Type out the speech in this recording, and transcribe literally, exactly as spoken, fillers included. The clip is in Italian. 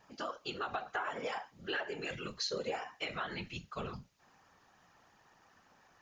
In una battaglia Vladimir Luxuria e Vanni Piccolo.